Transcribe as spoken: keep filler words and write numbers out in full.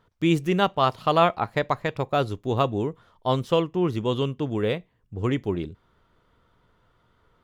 পিছদিনা পাঠশালাৰ আশে-পাশে থকা জোপোহাবোৰ অঞ্চলটোৰ জীৱ-জন্তুবোৰে ভৰি পৰিল